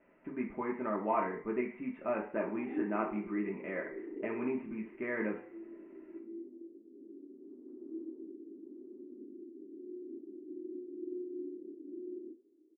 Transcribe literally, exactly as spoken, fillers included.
simply poison our water, but they teach us that we should not be breathing air, and we need to be scared of